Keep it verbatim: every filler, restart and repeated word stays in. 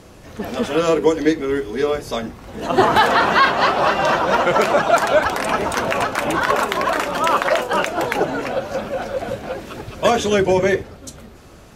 And there's another going to make me out Leroy, son. Actually, Bobby,